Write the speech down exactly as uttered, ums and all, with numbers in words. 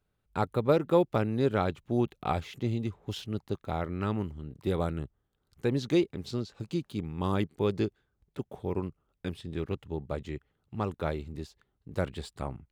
اکبر گوٚو پننہِ راجپوت آشینہِ ہٕنٛدِ حُسنہٕ تہٕ کارنامن ہُنٛد دیوانہٕ، تٔمِس گیہ أمۍ سٕنٛز حٔقیٖقی ماے پٲدٕ تہٕ کھورُن أمۍ سٕنٛدِ رۄطبہٕ بجہِ ملکایہِ ہِنٛدِس درجس تام۔